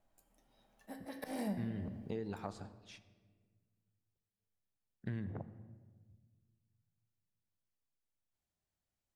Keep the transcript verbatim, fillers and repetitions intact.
امم ايه اللي حصل؟ امم